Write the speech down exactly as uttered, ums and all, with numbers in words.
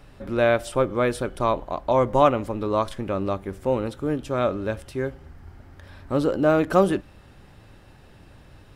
left, swipe right, swipe top or bottom from the lock screen to unlock your phone. Let's go ahead and try out left here. Now it comes with